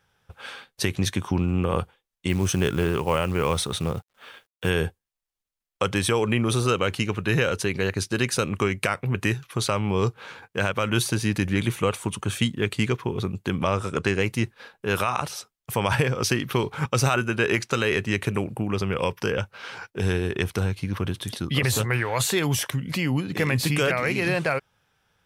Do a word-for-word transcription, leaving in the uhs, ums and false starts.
tekniske kunden og emotionelle røren ved os og sådan noget. Øh, og det er sjovt, lige nu så sidder jeg bare og kigger på det her og tænker, jeg kan slet ikke sådan gå i gang med det på samme måde. Jeg har bare lyst til at sige, at det er et virkelig flot fotografi, jeg kigger på. Sådan, det, er meget, det er rigtig øh, rart for mig at se på. Og så har det det der ekstra lag af de her kanonkugler, som jeg opdager, øh, efter at have kigget på det et stykke tid. Jamen, så, som jo også ser uskyldige ud, kan man sige. Der er jo ikke det, der